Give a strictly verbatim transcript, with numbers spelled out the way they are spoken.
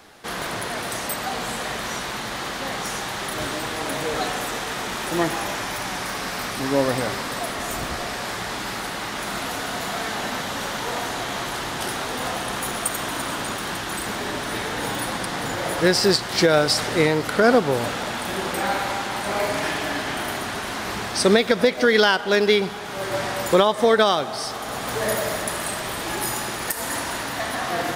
Come on. We'll go over here. This is just incredible. So make a victory lap, Lindy, with all four dogs.